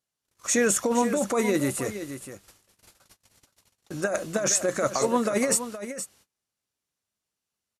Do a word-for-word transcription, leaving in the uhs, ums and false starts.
Через Кулунду поедете. Да, дальше-то как? Кулунда есть?